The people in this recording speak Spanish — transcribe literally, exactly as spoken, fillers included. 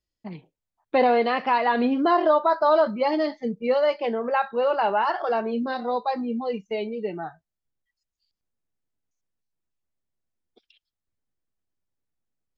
Ay, pero ven acá, la misma ropa todos los días en el sentido de que no me la puedo lavar o la misma ropa, el mismo diseño y demás.